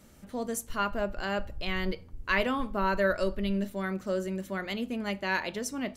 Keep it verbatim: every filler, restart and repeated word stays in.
Pull this pop-up up, and I don't bother opening the form, closing the form, anything like that. I just want to